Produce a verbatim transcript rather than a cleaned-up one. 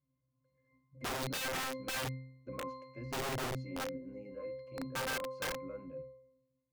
The most visited museum in the United Kingdom outside London.